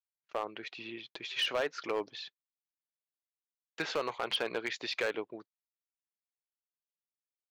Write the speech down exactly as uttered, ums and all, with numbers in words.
fahren, durch die, durch die Schweiz, glaube ich. Das war noch anscheinend eine richtig geile Route.